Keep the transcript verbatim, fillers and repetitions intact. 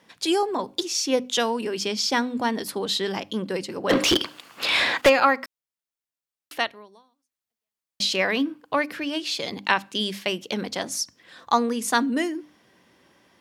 只有某一些州有一些相关的措施来应对这个问题。There are federal laws sharing or creation of deepfake images. Only some move